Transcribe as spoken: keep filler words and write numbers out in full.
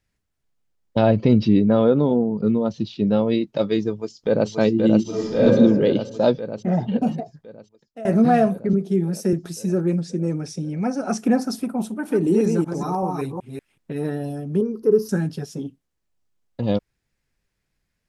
Ah, entendi. Não, eu não, eu não assisti não e talvez eu vou esperar sair no Blu-ray, sabe? É, não é um filme que você precisa ver no cinema, assim, mas as crianças ficam super felizes, aplaudem, é bem interessante, assim. É,